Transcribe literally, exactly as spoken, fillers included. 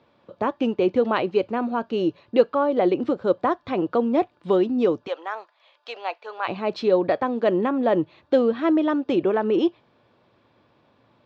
Hợp tác kinh tế thương mại Việt Nam-Hoa Kỳ được coi là lĩnh vực hợp tác thành công nhất với nhiều tiềm năng. Kim ngạch thương mại hai chiều đã tăng gần năm lần, từ hai mươi lăm tỷ đô la Mỹ